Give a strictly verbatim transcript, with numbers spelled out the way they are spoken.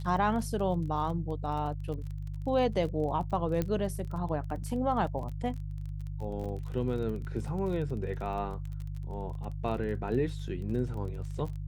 자랑스러운 마음보다 좀 후회되고 '아빠가 왜 그랬을까?' 하고 약간 책망할 것 같아? 어 그러면은 그 상황에서 내가 어 아빠를 말릴 수 있는 상황이었어?